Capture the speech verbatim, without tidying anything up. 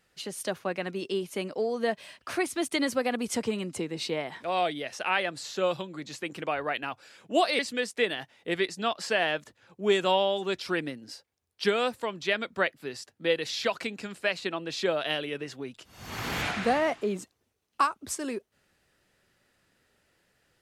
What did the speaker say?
stuff we're going to be eating, all the Christmas dinners we're going to be tucking into this year. Oh yes, I am so hungry just thinking about it right now. What is Christmas dinner if it's not served with all the trimmings? Joe from Gem at Breakfast made a shocking confession on the show earlier this week. There is absolute